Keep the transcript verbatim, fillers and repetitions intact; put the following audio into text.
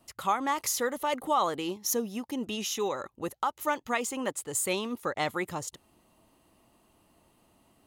CarMax certified quality so you can be sure with upfront pricing that's the same for every customer.